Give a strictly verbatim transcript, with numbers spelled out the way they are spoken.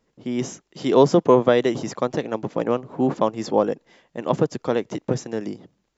He's he also provided his contact number for anyone who found his wallet and offered to collect it personally